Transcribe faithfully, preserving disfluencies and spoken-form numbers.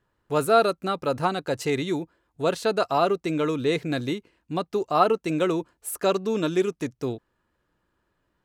ವಜಾರತ್ನ ಪ್ರಧಾನ ಕಛೇರಿಯು ವರ್ಷದ ಆರು ತಿಂಗಳು ಲೇಹ್ನಲ್ಲಿ ಮತ್ತು ಆರು ತಿಂಗಳು ಸ್ಕರ್ದೂನಲ್ಲಿರುತ್ತಿತ್ತು.